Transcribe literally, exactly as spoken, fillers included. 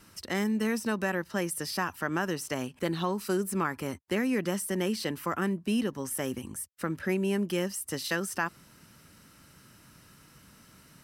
And there's no better place to shop for Mother's Day than Whole Foods Market. They're your destination for unbeatable savings, from premium gifts to showstop.